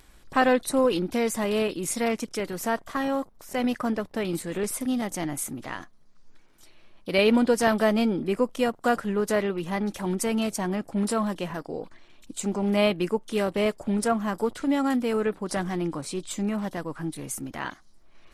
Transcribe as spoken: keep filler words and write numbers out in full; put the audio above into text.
팔월 초 인텔사의 이스라엘 칩제조사 타이옥 세미컨덕터 인수를 승인하지 않았습니다. 레이몬도 장관은 미국 기업과 근로자를 위한 경쟁의 장을 공정하게 하고 중국 내 미국 기업의 공정하고 투명한 대우를 보장하는 것이 중요하다고 강조했습니다.